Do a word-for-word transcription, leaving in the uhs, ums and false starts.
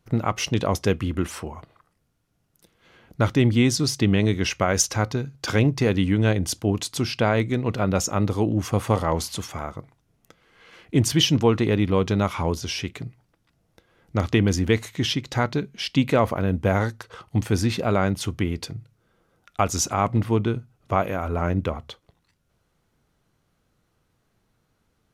einen Abschnitt aus der Bibel vor. Nachdem Jesus die Menge gespeist hatte, drängte er die Jünger ins Boot zu steigen und an das andere Ufer vorauszufahren. Inzwischen wollte er die Leute nach Hause schicken. Nachdem er sie weggeschickt hatte, stieg er auf einen Berg, um für sich allein zu beten. Als es Abend wurde, war er allein dort.